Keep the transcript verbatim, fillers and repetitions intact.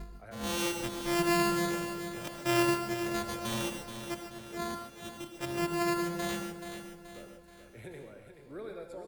Anyway, really, that's all.